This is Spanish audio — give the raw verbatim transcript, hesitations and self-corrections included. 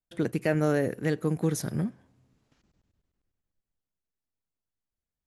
platicando de- del concurso, ¿no?